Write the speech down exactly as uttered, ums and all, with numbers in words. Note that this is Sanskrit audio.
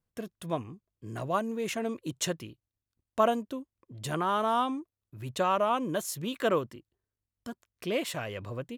वक्तृत्वं नवान्वेषणम् इच्छति, परन्तु जनानां विचारान् न स्वीकरोति, तत् क्लेशाय भवति।